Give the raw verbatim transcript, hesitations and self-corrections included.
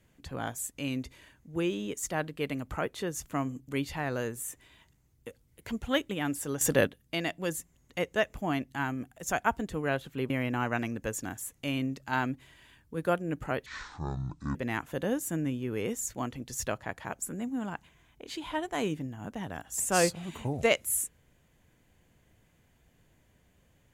to us, and we started getting approaches from retailers completely unsolicited, and it was at that point, um, so up until relatively Mary and I running the business, and um, we got an approach from Urban Outfitters in the U S wanting to stock our cups, and then we were like, actually, how do they even know about us? So, so cool. that's